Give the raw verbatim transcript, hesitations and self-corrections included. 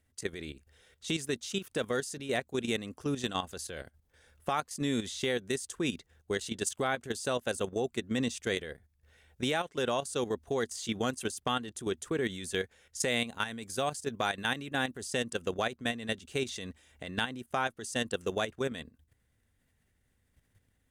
activity. She's the Chief Diversity, Equity, and Inclusion Officer. Fox News shared this tweet where she described herself as a woke administrator. The outlet also reports she once responded to a Twitter user saying, "I am exhausted by ninety-nine percent of the white men in education and ninety-five percent of the white women."